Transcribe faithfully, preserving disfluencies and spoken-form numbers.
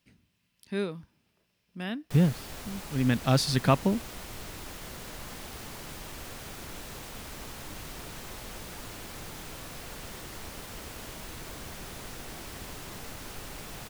Who? Men? Yes. What do you mean, us as a couple?